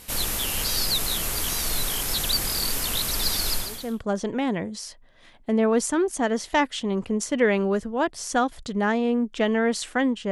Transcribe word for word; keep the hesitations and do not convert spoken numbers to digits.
and pleasant manners, and there was some satisfaction in considering with what self-denying, generous friendship